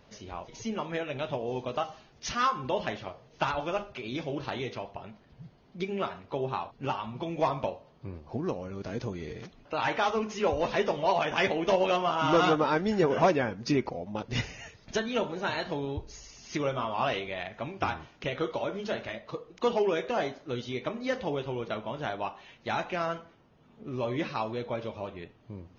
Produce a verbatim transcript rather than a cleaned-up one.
時候，先諗起咗另一套我會覺得差唔多題材，但係我覺得幾好睇嘅作品，《英蘭高校男公關部》。嗯，好耐咯，第一套嘢。大家都知道我睇動畫我係睇好多噶嘛。唔係唔係，I mean 有可能有人唔知你講乜。即係呢套本身係一套少女漫畫嚟嘅，咁但係其實佢改編出嚟，其實佢個套路亦都係類似嘅。咁呢一套嘅套路就講就係話有一間女校嘅貴族學院，嗯，